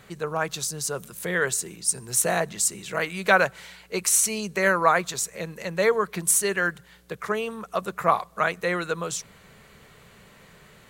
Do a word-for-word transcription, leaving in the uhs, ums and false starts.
the righteousness of the Pharisees and the Sadducees, right? You got to exceed their righteousness. And, and they were considered the cream of the crop, right? They were the most